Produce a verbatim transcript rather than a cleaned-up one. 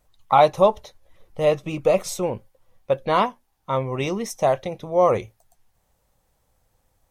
I'd hoped they'd be back soon, but now I'm really starting to worry.